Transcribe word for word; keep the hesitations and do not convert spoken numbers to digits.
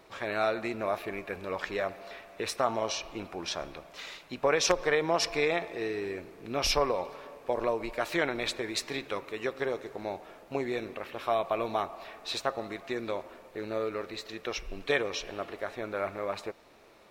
general de innovación y tecnología estamos impulsando. Y por eso creemos que eh, no solo por la ubicación en este distrito, que yo creo que, como muy bien reflejaba Paloma, se está convirtiendo en uno de los distritos punteros en la aplicación de las nuevas tecnologías,